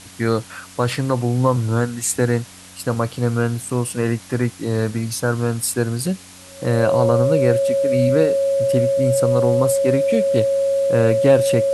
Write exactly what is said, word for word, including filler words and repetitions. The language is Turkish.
gerekiyor. Başında bulunan mühendislerin işte makine mühendisi olsun, elektrik, e, bilgisayar mühendislerimizin e, alanında gerçekten iyi ve nitelikli insanlar olması gerekiyor ki e, gerçekten